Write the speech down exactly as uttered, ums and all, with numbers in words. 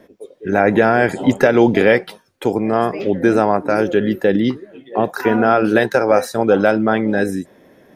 La guerre italo-grecque, tournant au désavantage de l'Italie, entraîna l'intervention de l'Allemagne nazie.